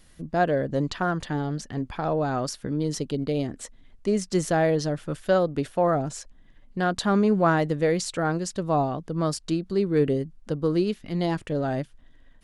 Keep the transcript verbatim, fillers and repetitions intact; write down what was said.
better than tom-toms and powwows for music and dance. These desires are fulfilled before us. Now tell me why the very strongest of all, the most deeply rooted, the belief in afterlife,